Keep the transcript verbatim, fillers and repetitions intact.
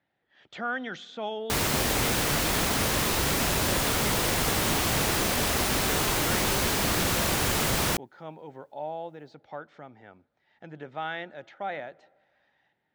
Turn your souls will come over all that is apart from him. And the divine Atriat